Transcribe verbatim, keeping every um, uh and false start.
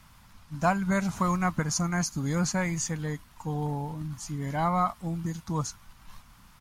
D'Albert fue una persona estudiosa y se le consideraba un virtuoso.